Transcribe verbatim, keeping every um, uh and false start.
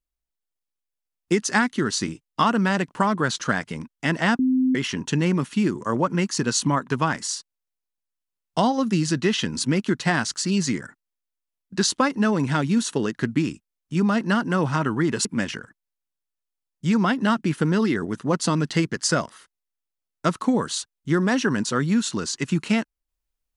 Its accuracy, automatic progress tracking, and app integration, to name a few, are what makes it a smart device. All of these additions make your tasks easier. Despite knowing how useful it could be, you might not know how to read a measure. You might not be familiar with what's on the tape itself. Of course, your measurements are useless if you can't